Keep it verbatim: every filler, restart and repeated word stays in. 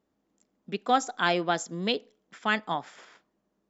because I was made fun of